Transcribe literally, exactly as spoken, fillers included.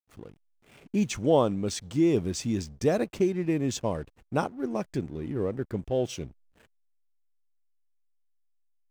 Each one must give as he is dedicated in his heart, not reluctantly or under compulsion.